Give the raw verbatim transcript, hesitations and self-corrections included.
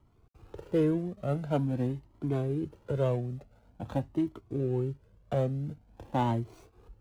Yw yng Nghymru gwneud rownd ychydig mwy yn llaeth.